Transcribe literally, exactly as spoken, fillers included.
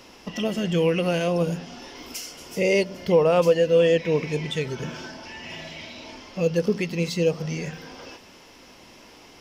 पतला सा जोड़ लगाया हुआ है, एक थोड़ा बजे तो ये टूट के पीछे गिरे। और देखो कितनी सी रख दी है।